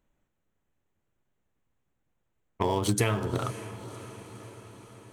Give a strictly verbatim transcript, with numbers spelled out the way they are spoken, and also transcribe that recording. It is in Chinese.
哦，是这样子的。